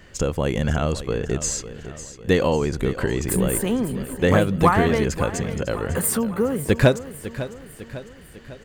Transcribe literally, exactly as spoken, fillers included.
stuff like in-house, but it's they always go crazy. It's like insane. They like, have the craziest cutscenes ever. It's so good. The cuts, the cuts, the cuts, the cuts.